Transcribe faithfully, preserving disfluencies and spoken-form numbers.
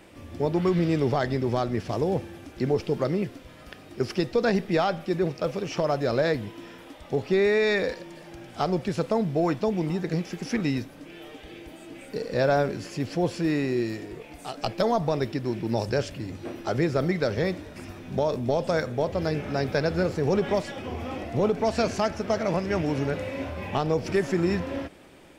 Quando o meu menino Vaguinho do Vale me falou e mostrou para mim, eu fiquei todo arrepiado, que deu vontade de chorar de alegre, porque a notícia é tão boa e tão bonita que a gente fica feliz. Era, se fosse até uma banda aqui do, do Nordeste, que às vezes amigo da gente, bota, bota na, na internet dizendo assim, vou lhe, processar, vou lhe processar que você está gravando minha música, né? Mas não, fiquei feliz.